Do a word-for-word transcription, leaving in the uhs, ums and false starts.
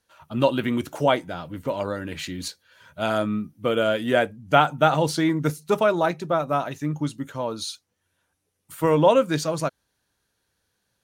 I'm not living with quite that. We've got our own issues. Um, but uh, yeah, that that whole scene, the stuff I liked about that, I think, was because for a lot of this, I was like,